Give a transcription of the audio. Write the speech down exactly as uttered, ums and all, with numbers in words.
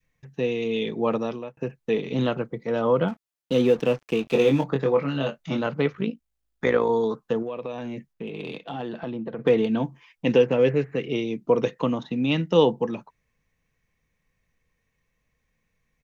este, guardarlas este, en la refrigeradora y hay otras que creemos que se guardan en la, en la refri, pero se guardan este, al, a la intemperie, ¿no? Entonces a veces eh, por desconocimiento o por las